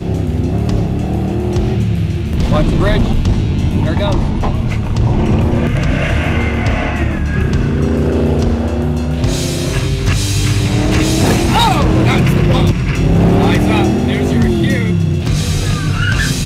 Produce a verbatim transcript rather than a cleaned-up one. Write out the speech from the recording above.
Watch the bridge. There it goes. Oh, that's the bump. Eyes up. There's your cue.